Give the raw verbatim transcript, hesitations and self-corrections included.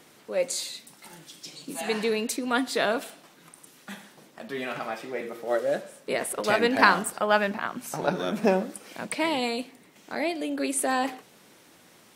which he's been doing too much of. Do you know how much he weighed before this? Yes, eleven pounds. eleven pounds. eleven pounds. Okay. All right, Linguisa.